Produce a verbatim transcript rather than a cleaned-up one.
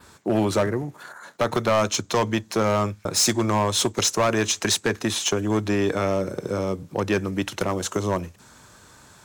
u Zagrebu. Tako da će to biti uh, sigurno super stvar jer će trideset pet tisuća ljudi uh, uh, odjednom biti u tramvajskoj zoni.